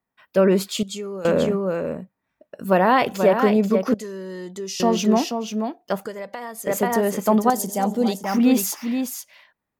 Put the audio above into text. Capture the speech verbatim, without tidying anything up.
dans le studio, euh, studio euh, voilà, qui voilà, a connu beaucoup a de, de changements. De changements. Alors que pas, cette, pas, cet endroit, c'était un peu les coulisses, coulisses